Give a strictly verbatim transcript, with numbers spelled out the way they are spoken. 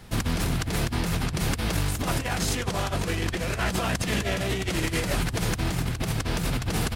смотрящего выбирать лотереи.